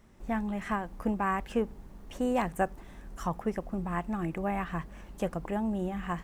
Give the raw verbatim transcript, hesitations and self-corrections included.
ยังเลยค่ะคุณบาสคือพี่อยากจะขอคุยกับคุณบาสหน่อยด้วยอะค่ะเกี่ยวกับเรื่องนี้อะค่ะ